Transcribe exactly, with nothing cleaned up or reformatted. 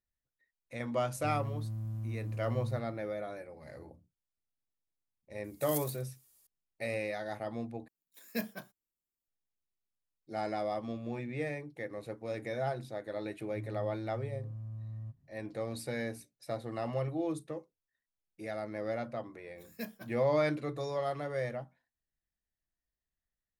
Envasamos y entramos a la nevera de nuevo. Entonces, eh, agarramos un poquito, la lavamos muy bien, que no se puede quedar, o sea que la lechuga hay que lavarla bien. Entonces, sazonamos al gusto y a la nevera también. Yo entro todo a la nevera